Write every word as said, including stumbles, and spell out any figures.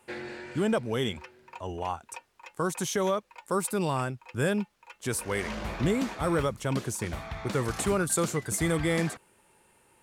You end up waiting a lot. First to show up, first in line, then just waiting. Me, I rev up Chumba Casino. With over two hundred social casino games,